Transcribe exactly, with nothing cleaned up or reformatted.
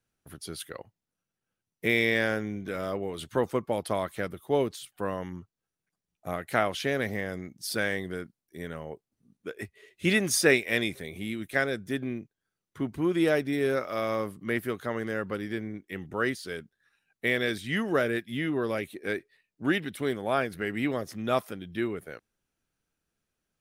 Francisco. And uh, what was it? Pro Football Talk had the quotes from uh, Kyle Shanahan saying that, you know, he didn't say anything. He kind of didn't poo-poo the idea of Mayfield coming there, but he didn't embrace it. And as you read it, you were like, uh, read between the lines, baby. He wants nothing to do with him.